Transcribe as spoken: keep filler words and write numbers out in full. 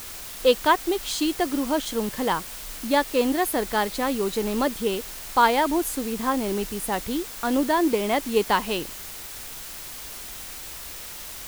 एकात्मिक शीतगृह शृंखला या केंद्र सरकारच्या योजनेमध्ये पायाभूत सुविधा निर्मितीसाठी अनुदान देण्यात येत आहे.